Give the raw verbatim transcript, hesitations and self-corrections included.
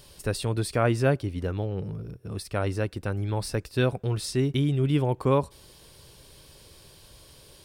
Station d'Oscar Isaac, évidemment, Oscar Isaac est un immense acteur, on le sait, et il nous livre encore